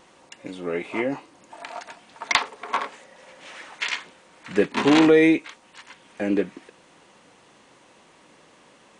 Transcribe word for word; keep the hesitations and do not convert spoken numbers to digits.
is right here. The pulley and the